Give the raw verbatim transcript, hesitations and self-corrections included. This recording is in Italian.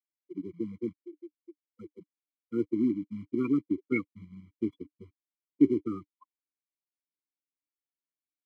educazione sempre adesso io di considerarla più, però stesso questo